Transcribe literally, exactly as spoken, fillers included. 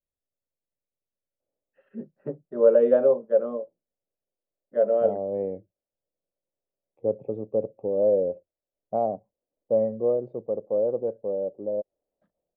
Igual ahí ganó, ganó, ganó A algo. ver, ¿qué otro superpoder? Ah, tengo el superpoder de poder leer.